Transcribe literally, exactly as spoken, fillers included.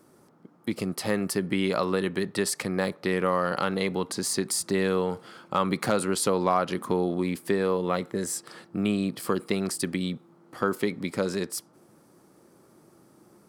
we can tend to be a little bit disconnected or unable to sit still um, because we're so logical. We feel like this need for things to be perfect because it's